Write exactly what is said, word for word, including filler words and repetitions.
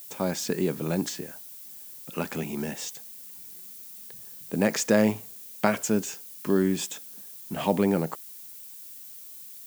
entire city of Valencia, but luckily he missed. The next day, battered, bruised, and hobbling on a